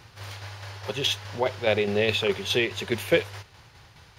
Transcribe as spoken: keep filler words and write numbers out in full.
I just whack that in there so you can see it's a good fit.